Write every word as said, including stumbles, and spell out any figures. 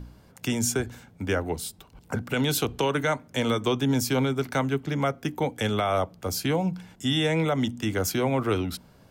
quince de agosto. El premio se otorga en las dos dimensiones del cambio climático, en la adaptación y en la mitigación o reducción.